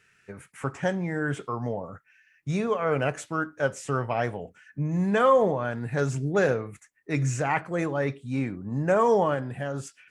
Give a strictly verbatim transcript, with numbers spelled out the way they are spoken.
for ten years or more. You are an expert at survival. No one has lived exactly like you. No one has